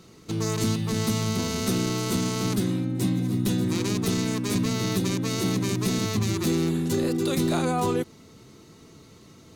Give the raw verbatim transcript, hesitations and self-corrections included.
Estoy cagado de